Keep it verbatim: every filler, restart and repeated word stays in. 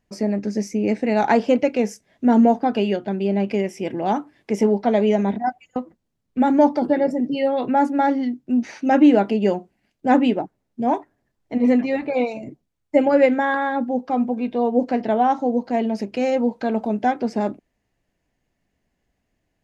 Entonces sí, es fregado. Hay gente que es más mosca que yo también, hay que decirlo, ¿ah? Que se busca la vida más rápido, más mosca en el sentido, más, más, uf, más viva que yo, más viva, ¿no? En el sentido de que se mueve más, busca un poquito, busca el trabajo, busca el no sé qué, busca los contactos, o sea,